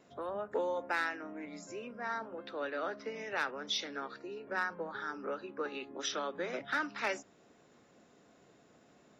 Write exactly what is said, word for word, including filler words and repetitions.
با برنامه‌ریزی و مطالعات روانشناختی و با همراهی با یک مشاور هم پذیر